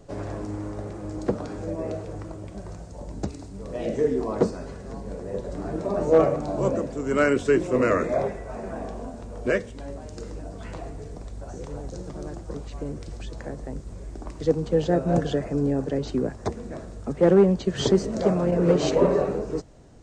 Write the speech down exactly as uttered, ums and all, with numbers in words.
And here you are, son. Welcome to the United States of America. Next. Twoich świętych przykazań, żebym Cię żadnym grzechem nie obraziła. Ofiaruję Ci wszystkie moje myśli,